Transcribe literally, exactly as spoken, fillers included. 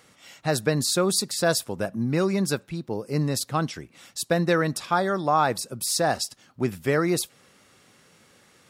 has been so successful that millions of people in this country spend their entire lives obsessed with various